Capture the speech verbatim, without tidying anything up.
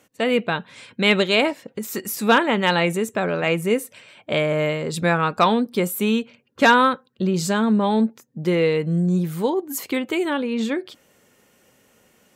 Ça dépend. Mais bref, souvent, l'analysis paralysis, euh, je me rends compte que c'est quand les gens montent de niveau de difficulté dans les jeux qui